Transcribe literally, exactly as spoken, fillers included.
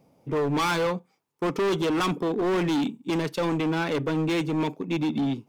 dow maayo. Potoje lampo oli ina cawndina e bangeji makko ɗiɗi ɗi.